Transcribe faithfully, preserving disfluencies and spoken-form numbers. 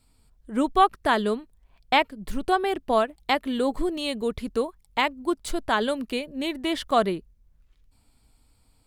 রূপক তালম এক ধ্রুতমের পর এক লঘু নিয়ে গঠিত একগুচ্ছ তালমকে নির্দেশ করে।